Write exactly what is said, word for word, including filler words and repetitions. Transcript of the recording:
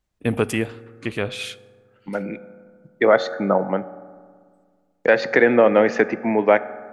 Empatia. O que é que achas? Mano, eu acho que não, mano. Eu acho que querendo ou não, isso é tipo mudar